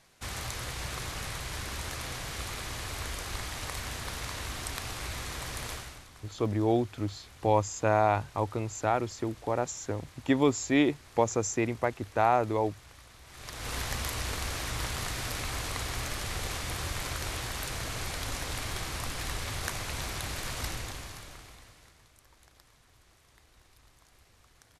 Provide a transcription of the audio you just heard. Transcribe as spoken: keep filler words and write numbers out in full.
sobre outros possa alcançar o seu coração. E que você possa ser impactado ao